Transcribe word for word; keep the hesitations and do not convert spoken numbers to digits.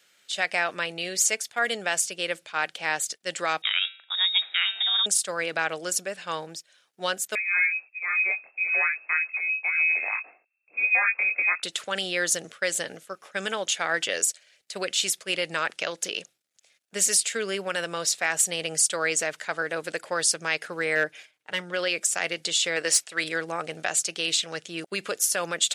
Check out my new six-part investigative podcast, The Drop, story about Elizabeth Holmes once the to twenty years in prison for criminal charges to which she's pleaded not guilty. This is truly one of the most fascinating stories I've covered over the course of my career, and I'm really excited to share this three-year-long investigation with you. We put so much